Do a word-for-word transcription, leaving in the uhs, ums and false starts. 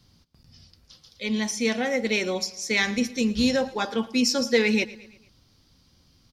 En la Sierra de Gredos se han distinguido cuatro pisos de vegetación.